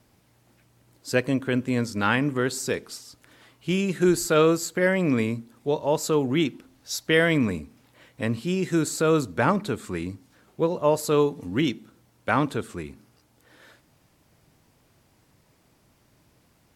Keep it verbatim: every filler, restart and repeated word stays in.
Second Corinthians nine, verse six. He who sows sparingly will also reap sparingly, and he who sows bountifully will also reap bountifully.